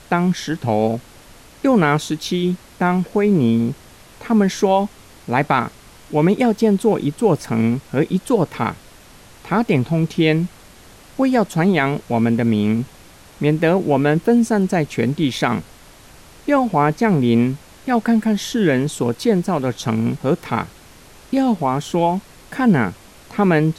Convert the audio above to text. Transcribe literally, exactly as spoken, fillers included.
当石头，又拿石漆当灰泥。他们说：来吧，我们要建造一座城和一座塔，塔顶通天，为要传扬我们的名，免得我们分散在全地上。耶和华降临，要看看世人所建造的城和塔。耶和华说：看哪，他们